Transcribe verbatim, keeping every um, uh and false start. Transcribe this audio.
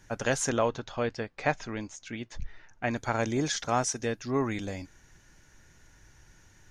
Adresse lautet heute Catherine Street, eine Parallelstraße der Drury Lane.